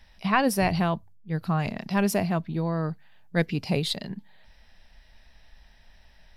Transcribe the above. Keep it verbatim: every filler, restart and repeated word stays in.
How does that help your client? How does that help your reputation?